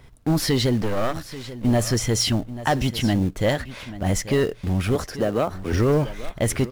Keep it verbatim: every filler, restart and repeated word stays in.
On se gèle dehors, une association à but humanitaire. Bah, est-ce que, bonjour tout d'abord. Bonjour. Est-ce que